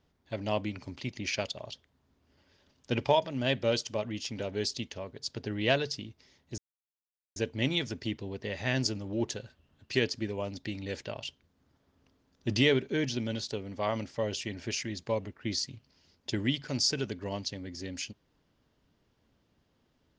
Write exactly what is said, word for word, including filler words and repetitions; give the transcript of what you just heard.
have now been completely shut out. The department may boast about reaching diversity targets, but the reality is that many of the people with their hands in the water appear to be the ones being left out. The D A would urge the Minister of Environment, Forestry and Fisheries, Barbara Creecy, to reconsider the granting of exemption